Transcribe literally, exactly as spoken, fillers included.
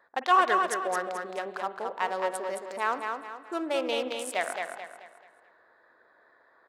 A daughter was born to the young couple at Elizabethtown, whom they named Sarah.